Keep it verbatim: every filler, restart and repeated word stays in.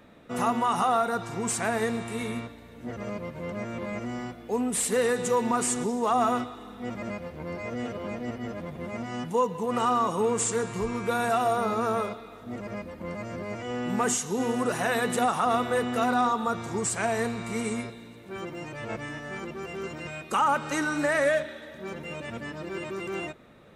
था महारत हुसैन की, उनसे जो मस हुआ वो गुनाहों से धुल गया। मशहूर है जहां में करामत हुसैन की, कातिल ने